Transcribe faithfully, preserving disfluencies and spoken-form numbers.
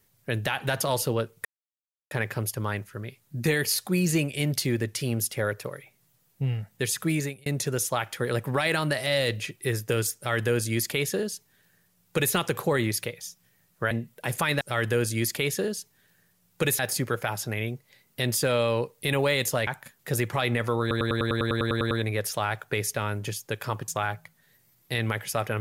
And that that's also what kind of comes to mind for me. They're squeezing into the team's territory. Hmm. They're squeezing into the Slack territory. Like right on the edge is those are those use cases, but it's not the core use case, right? And I find that are those use cases, but it's that's super fascinating. And so in a way it's like, because they probably never were going to get Slack based on just the comp Slack and Microsoft. And